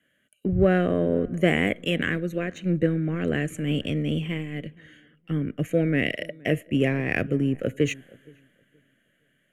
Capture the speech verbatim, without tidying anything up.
Well, that and I was watching Bill Maher last night, and they had, um, a former F B I, I I believe, official